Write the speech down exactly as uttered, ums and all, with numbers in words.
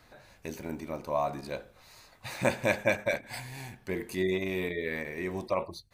e il Trentino Alto Adige. Perché io ho avuto la possibilità.